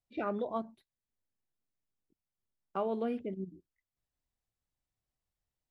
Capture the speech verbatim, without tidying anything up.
مش على النقط. اه والله كان.